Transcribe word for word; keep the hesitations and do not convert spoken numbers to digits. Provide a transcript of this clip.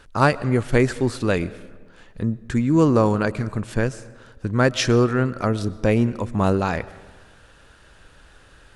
I am your faithful slave, and to you alone I can confess that my children are the bane of my life.